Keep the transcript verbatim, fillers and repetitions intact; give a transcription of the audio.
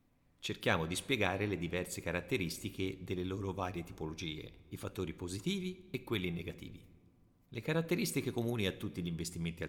Cerchiamo di spiegare le diverse caratteristiche delle loro varie tipologie, i fattori positivi e quelli negativi. Le caratteristiche comuni a tutti gli investimenti